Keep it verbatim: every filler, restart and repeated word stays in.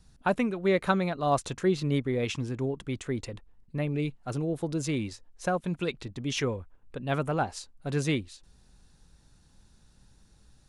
I think that we are coming at last to treat inebriation as it ought to be treated, namely, as an awful disease, self-inflicted to be sure, but nevertheless a disease.